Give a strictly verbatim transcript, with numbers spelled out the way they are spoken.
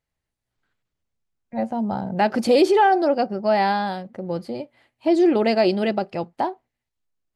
그래서 막, 나 그 제일 싫어하는 노래가 그거야. 그 뭐지? 해줄 노래가 이 노래밖에 없다?